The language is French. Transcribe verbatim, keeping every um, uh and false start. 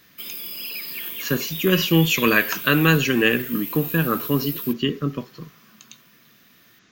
Sa situation sur l'axe Annemasse-Genève lui confère un transit routier important.